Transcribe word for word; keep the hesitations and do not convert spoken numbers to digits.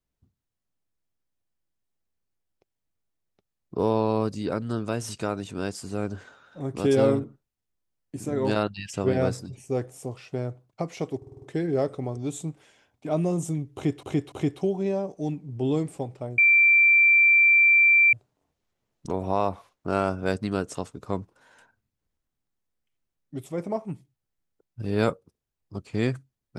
Oh, die anderen weiß ich gar nicht, um ehrlich zu sein. Okay, ja, Warte. ich sage auch Ja, nee, sorry, weiß schwer. nicht. Ich sage es ist auch schwer. Kapstadt, okay, ja, kann man wissen. Die anderen sind Pret Pret Pretoria und Bloemfontein. Oha, ja, wäre ich niemals drauf gekommen. Willst du weitermachen? Ja, okay.